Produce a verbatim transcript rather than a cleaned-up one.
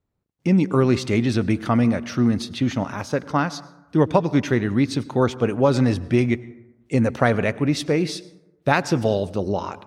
In the early stages of becoming a true institutional asset class, there were publicly traded REITs, of course, but it wasn't as big in the private equity space. That's evolved a lot.